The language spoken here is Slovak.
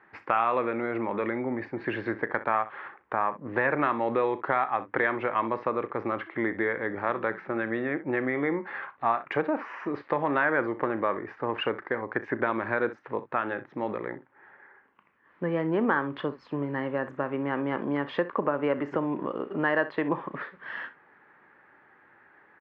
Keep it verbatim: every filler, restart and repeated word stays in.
stále venuješ modelingu. Myslím si, že si taká tá, tá verná modelka a priam, že ambasádorka značky Lydia Egghardt, ak sa nemýlim. A čo ťa z toho najviac úplne baví, z toho všetkého, keď si dáme herectvo, tanec, modeling? No ja nemám, čo mi najviac baví. Mňa, mňa, mňa všetko baví, aby som najradšej...